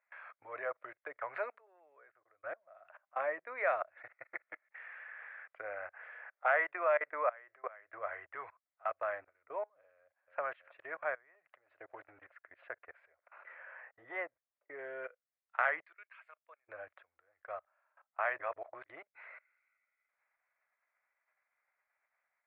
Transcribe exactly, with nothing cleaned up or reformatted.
머리 아플 때 경상도에서 그러나요? 아, 아이두야. 자, 아이두 아이두 아이두 아이두 아이두 아바의 노래로 삼월 십칠일 화요일 김현철의 골든디스크 시작했어요. 이게 그 아이두를 다섯 번이나 할 정도예요. 그러니까 아이가 뭐지?